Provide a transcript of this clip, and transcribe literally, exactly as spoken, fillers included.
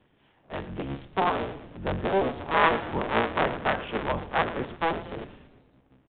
At this point, the girl's eyes were open, but she was unresponsive.